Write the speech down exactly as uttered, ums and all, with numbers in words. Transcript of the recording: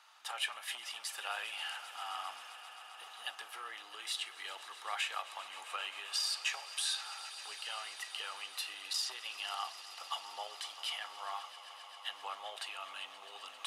touch on a few things today. Um, at the very least, you'll be able to brush up on your Vegas chops. We're going to go into setting up a multi-camera, and by multi I mean more than